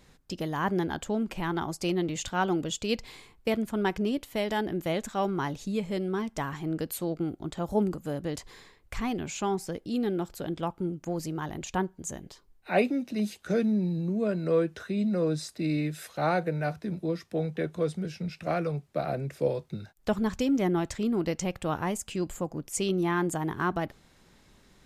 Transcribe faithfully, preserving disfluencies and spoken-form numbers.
Die geladenen Atomkerne, aus denen die Strahlung besteht, werden von Magnetfeldern im Weltraum mal hierhin, mal dahin gezogen und herumgewirbelt. Keine Chance, ihnen noch zu entlocken, wo sie mal entstanden sind. Eigentlich können nur Neutrinos die Frage nach dem Ursprung der kosmischen Strahlung beantworten. Doch nachdem der Neutrino-Detektor IceCube vor gut zehn Jahren seine Arbeit